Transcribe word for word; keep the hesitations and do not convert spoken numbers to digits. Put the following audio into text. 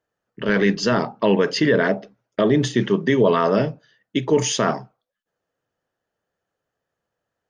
Realitzà el batxillerat a l'Institut d'Igualada i cursà